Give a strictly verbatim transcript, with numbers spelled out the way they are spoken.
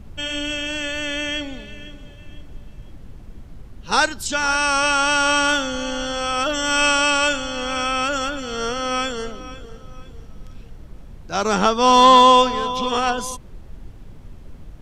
هرچند در هوای تو هست